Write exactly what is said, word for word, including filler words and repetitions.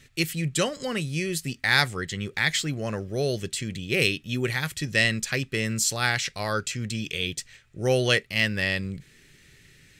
If you don't want to use the average and you actually want to roll the two d eight, you would have to then type in slash R two d eight, roll it, and then